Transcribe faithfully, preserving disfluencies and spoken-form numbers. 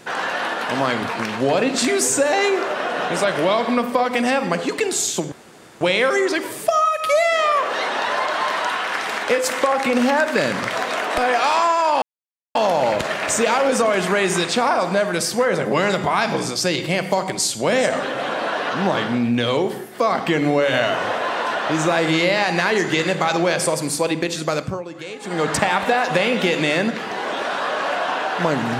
I'm like, what did you say? He's like, welcome to fucking heaven. I'm like, you can swear? He's like, fuck yeah! It's fucking heaven. Like, oh, oh. See, I was always raised as a child never to swear. He's like, where in the Bible does it say you can't fucking swear? I'm like, no fucking where. He's like, yeah, now you're getting it. By the way, I saw some slutty bitches by the pearly gates. You're gonna go tap that? They ain't getting in. I'm like,